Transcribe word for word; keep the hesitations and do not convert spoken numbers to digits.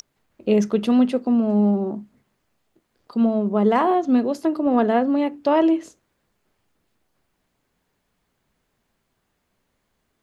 Eh, escucho mucho como, como baladas, me gustan como baladas muy actuales.